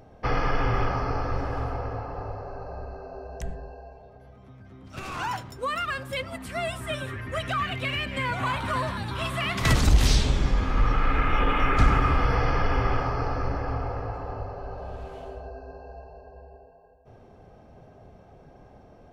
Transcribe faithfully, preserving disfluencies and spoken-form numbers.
One of them's in with Tracy! We gotta get in there, Michael! He's in there!